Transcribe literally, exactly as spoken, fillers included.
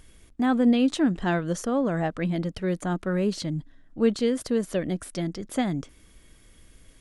Now the nature and power of the soul are apprehended through its operation, which is to a certain extent its end.